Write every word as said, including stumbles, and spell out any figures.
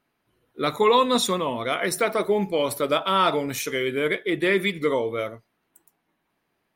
La colonna sonora è stata composta da Aaron Schroeder e David Grover.